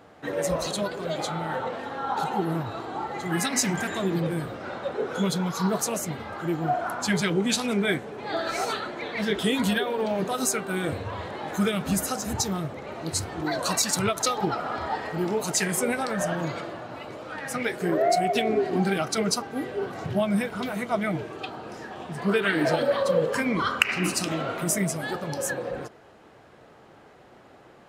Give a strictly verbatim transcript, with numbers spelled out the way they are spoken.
그래서 가져왔다는 게 정말 기쁘고요. 좀 예상치 못했던 일인데 정말 정말 감격스럽습니다. 그리고 지금 제가 목이 쉬었는데 사실 개인 기량으로 따졌을 때 그대랑 비슷하지 했지만 뭐 같이 전략 짜고 그리고 같이 레슨 해가면서 상대 그 저희 팀원들의 약점을 찾고 보완을 해, 해가면 고대를 이제 좀 큰 점수차로 결승에서 이겼던 것 같습니다.